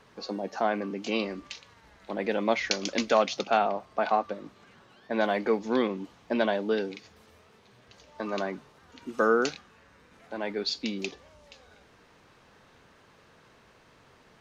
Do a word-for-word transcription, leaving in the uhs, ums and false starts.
focus on my time in the game when I get a mushroom and dodge the POW by hopping. And then I go vroom, and then I live. And then I burr, then I go speed.